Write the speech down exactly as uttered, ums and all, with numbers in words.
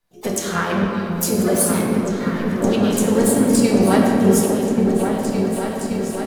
the time to listen. We need to listen to what these